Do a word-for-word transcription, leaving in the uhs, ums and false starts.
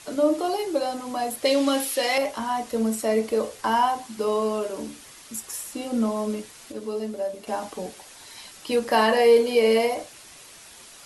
Eu não tô lembrando, mas tem uma série. Ai, tem uma série que eu adoro. Esqueci o nome. Eu vou lembrar daqui a pouco. Que o cara, ele é